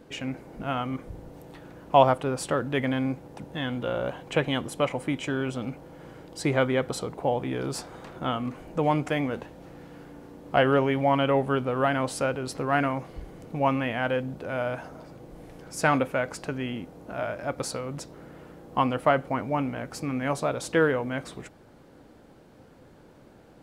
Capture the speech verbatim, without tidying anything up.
Um, I'll have to start digging in and uh, checking out the special features and see how the episode quality is. Um, the one thing that I really wanted over the Rhino set is the Rhino one, they added uh, sound effects to the uh, episodes on their five point one mix, and then they also had a stereo mix, which